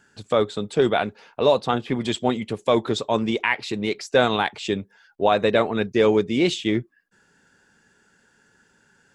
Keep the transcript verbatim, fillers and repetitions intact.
to focus on too. But and a lot of times people just want you to focus on the action, the external action, why they don't want to deal with the issue.